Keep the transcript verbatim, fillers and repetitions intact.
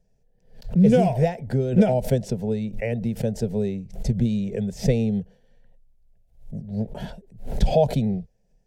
Is no. he that good no. offensively and defensively to be in the same talking